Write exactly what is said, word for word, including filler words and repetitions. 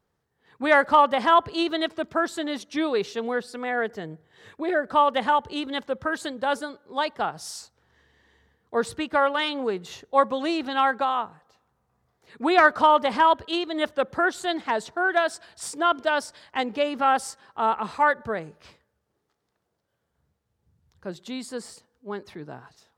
We are called to help even if the person is Jewish and we're Samaritan. We are called to help even if the person doesn't like us or speak our language or believe in our God. We are called to help even if the person has hurt us, snubbed us, and gave us uh, a heartbreak. Because Jesus went through that.